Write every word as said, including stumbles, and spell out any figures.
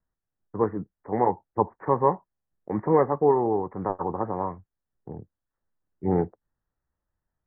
그것이 정말 겹쳐서 엄청난 사고로 된다고도 하잖아. 응, 응.